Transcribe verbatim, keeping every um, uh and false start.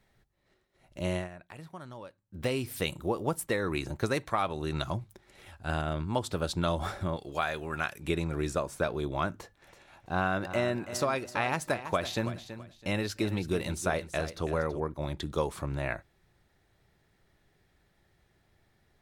And I just want to know what they think. What, what's their reason? Because they probably know. Um, most of us know why we're not getting the results that we want. Um, and uh, so I, so I asked that, I asked question, that question, and it just gives me good insight, insight as to where as to we're going to go from there.